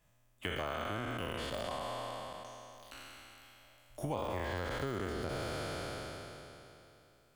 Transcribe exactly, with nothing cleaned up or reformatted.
Kuva.